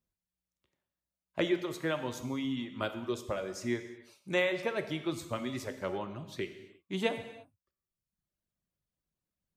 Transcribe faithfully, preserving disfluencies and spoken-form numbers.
Hay otros que éramos muy maduros para decir, Nel, cada quien con su familia y se acabó, ¿no? Sí, y ya.